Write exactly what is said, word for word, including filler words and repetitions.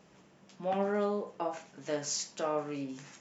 moral of the story